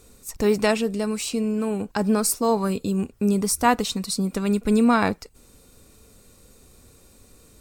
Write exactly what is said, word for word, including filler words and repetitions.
То есть даже для мужчин, ну, одно слово им недостаточно, то есть они этого не понимают.